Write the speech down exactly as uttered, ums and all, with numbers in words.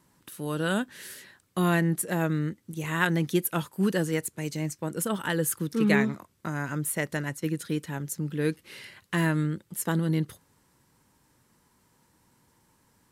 wurde. Und ähm, ja, und dann geht's auch gut. Also jetzt bei James Bond ist auch alles gut gegangen mhm. äh, am Set, dann als wir gedreht haben, zum Glück. Ähm, es war nur in den Pro-